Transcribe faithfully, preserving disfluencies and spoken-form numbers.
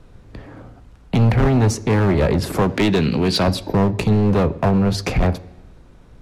Entering this area is forbidden without stroking the owner's cat.